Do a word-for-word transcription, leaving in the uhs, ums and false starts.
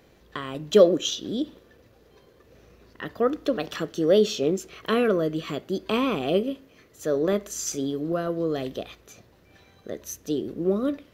uh, Joshi. According to my calculations, I already had the egg. So let's see, what will I get? Let's do one,